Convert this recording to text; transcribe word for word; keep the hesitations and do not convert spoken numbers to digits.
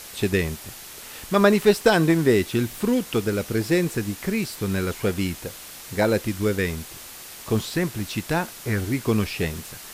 cedente, ma manifestando invece il frutto della presenza di Cristo nella sua vita, Galati due venti, con semplicità e riconoscenza,